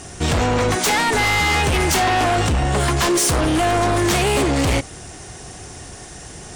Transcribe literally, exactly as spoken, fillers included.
I'm so lonely.